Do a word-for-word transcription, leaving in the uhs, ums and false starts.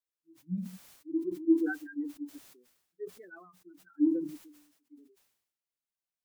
इसके अलावा आपको लगता है अलीगढ़